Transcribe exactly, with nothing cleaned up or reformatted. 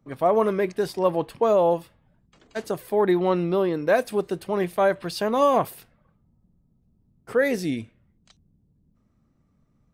if I want to make this level twelve, that's a forty-one million. That's with the twenty-five percent off. Crazy.